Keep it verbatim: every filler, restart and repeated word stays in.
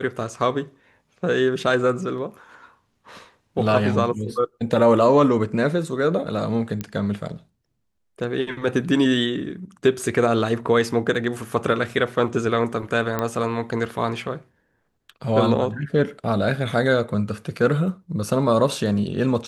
بتاع اصحابي، فايه مش عايز انزل بقى لا يا وحافظ عم على بص، الصدارة. انت لو الاول وبتنافس وكده لا ممكن تكمل فعلا. طب ايه، ما تديني تبس كده على لعيب كويس ممكن اجيبه في الفترة الأخيرة في فانتزي، لو انت متابع مثلا ممكن يرفعني شوية هو في انا النقاط. على اخر على اخر حاجه كنت افتكرها، بس انا ما اعرفش يعني ايه الماتشات